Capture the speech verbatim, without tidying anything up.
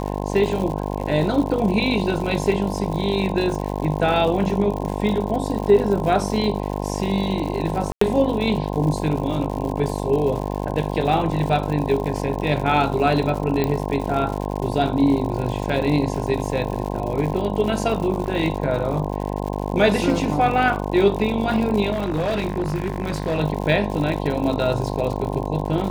sejam é, não tão rígidas, mas sejam seguidas e tal, onde o meu filho com certeza vai se, se ele vai se evoluir como ser humano, como pessoa, até porque lá onde ele vai aprender o que é certo e errado, lá ele vai aprender a respeitar os amigos, as diferenças, etc e tal. Então eu tô nessa dúvida aí, cara, ó. Mas deixa eu te falar, eu tenho uma reunião agora, inclusive com uma escola aqui perto, né, que é uma das escolas que eu tô cotando.